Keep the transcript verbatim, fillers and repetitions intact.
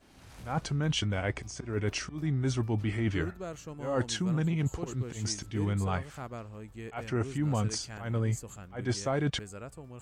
Not to mention that I consider it a truly miserable behavior. There are too many important things to do in life. After a few months, finally, I decided to